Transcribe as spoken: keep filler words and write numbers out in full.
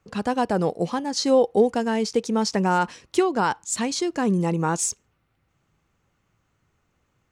方々のお話をお伺いしてきましたが、今日が最終回になります。